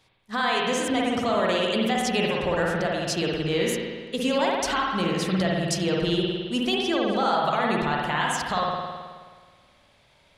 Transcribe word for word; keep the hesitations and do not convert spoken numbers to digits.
Hi, this is Megan Cloherty, investigative reporter for W T O P News. If you like top news from W T O P, we think you'll love our new podcast called